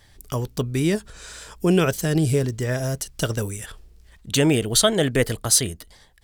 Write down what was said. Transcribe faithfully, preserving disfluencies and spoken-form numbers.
أو الطبية، والنوع الثاني هي الادعاءات التغذوية. جميل، وصلنا لبيت القصيد.